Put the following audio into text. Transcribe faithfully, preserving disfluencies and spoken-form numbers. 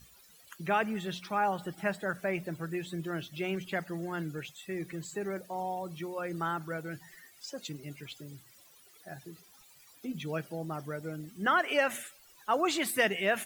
God uses trials to test our faith and produce endurance. James chapter one, verse two. Consider it all joy, my brethren. Such an interesting passage. Be joyful, my brethren. Not if. I wish it said if.